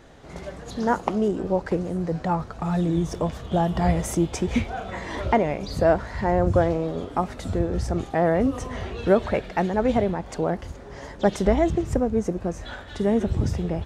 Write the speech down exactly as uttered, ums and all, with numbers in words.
Not me walking in the dark alleys of Blantyre City. Anyway, so I am going off to do some errands real quick and then I'll be heading back to work. But today has been super busy because today is a posting day.